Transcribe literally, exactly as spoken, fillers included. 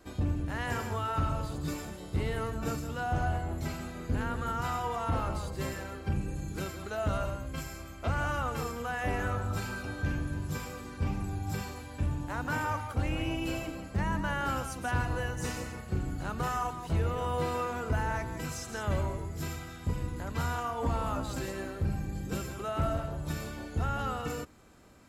I'm washed in the blood. I'm all washed in the blood of the Lamb. I'm all clean, I'm all spotless, I'm all pure like the snow. I'm all washed in the blood.